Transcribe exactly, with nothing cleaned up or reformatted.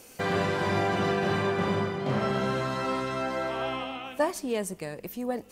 thirty years ago, if you went